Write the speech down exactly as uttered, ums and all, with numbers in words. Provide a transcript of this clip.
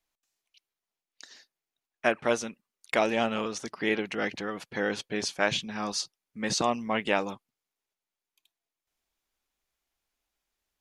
At present, Galliano is the creative director of Paris-based fashion house Maison Margiela.